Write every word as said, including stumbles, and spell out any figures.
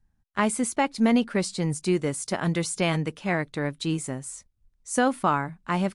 I suspect many Christians do this to understand the character of Jesus. So far, I have